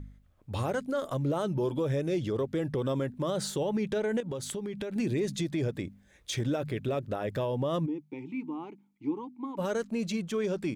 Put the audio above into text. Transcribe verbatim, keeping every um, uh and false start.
ભારતના અમલાન બોર્ગોહેને યુરોપિયન ટુર્નામેન્ટમાં સો મીટર અને બસો મીટરની રેસ જીતી હતી. છેલ્લા કેટલાક દાયકાઓમાં મેં પહેલીવાર યુરોપમાં ભારતની જીત જોઈ હતી.